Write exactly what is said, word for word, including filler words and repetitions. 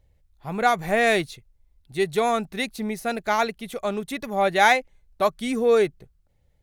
हमरा भय अछि जे जँ अन्तरिक्ष मिशन काल किछु अनुचित भऽ जाय तँ की होयत।